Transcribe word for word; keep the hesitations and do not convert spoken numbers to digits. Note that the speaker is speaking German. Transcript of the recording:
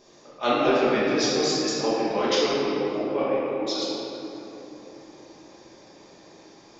Analphabetismus ist auch in Deutschland und Europa ein großes Problem.